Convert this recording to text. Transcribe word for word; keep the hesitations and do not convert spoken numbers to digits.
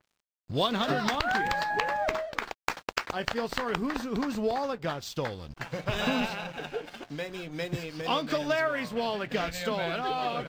one hundred monkeys. I feel sorry. Whose whose wallet got stolen? many, many, many. Uncle Larry's wallet got stolen. Oh,